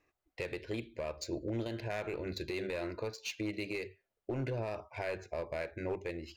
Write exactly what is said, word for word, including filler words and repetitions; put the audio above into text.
Der Betrieb war zu unrentabel und zudem wären kostspielige Unterhaltsarbeiten notwendig